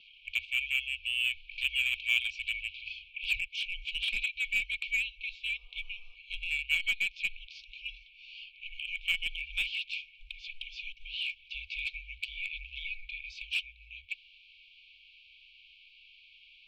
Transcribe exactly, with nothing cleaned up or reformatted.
Das waren dann ja die Kriminalfälle für den Begriff. Ich habe schon verschiedene Werbequellen gesehen, die man über Werbenetze nutzen kann. Ich glaube noch nicht. Das interessiert mich. Die Technologie in Lien, die ist ja schon